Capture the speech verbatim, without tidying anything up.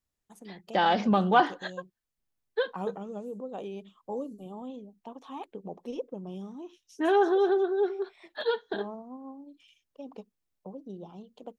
Trời mừng quá. Ờ ờ ờ bố gọi gì? Ôi mẹ ơi, tao thoát được một kiếp rồi mẹ ơi. Rồi cái em kêu ủa gì vậy? Cái bà